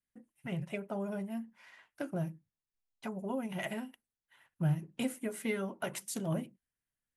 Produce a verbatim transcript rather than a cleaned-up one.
Cái này là theo tôi thôi nhá. Tức là trong một mối quan hệ á, mà if you feel à, xin lỗi,